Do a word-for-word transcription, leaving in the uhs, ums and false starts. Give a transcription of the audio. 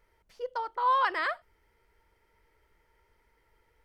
พี่โตโต้นะ